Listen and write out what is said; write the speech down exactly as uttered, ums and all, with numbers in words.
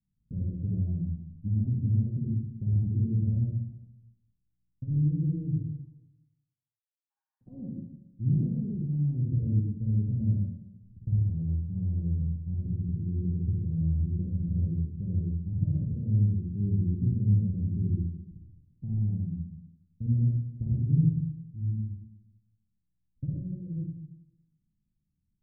But uh, Matthew Johnson, Doctor Gary Buss, and then there's, oh, one other guy that they, they kind of spotlighted, highlighted. I think it's a really, really good guy. He's one of my favorite players. I call him the tail end of his career, but he did win an M V P. Um, and that's Doctor King. Mm-hmm. And, and